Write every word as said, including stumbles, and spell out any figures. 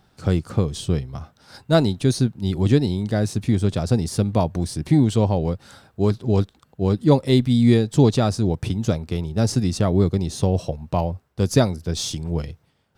可以课税嘛？那你就是你，我觉得你应该是，譬如说，假设你申报不实，譬如说哈，我我我我用 A B 约作价是我平转给你，但私底下我有跟你收红包的这样子的行为，